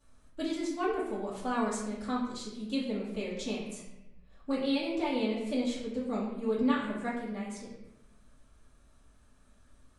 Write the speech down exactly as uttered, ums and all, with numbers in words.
But it is wonderful what flowers can accomplish if you give them a fair chance. When Anne and Diana finished with the room, you would not have recognized it.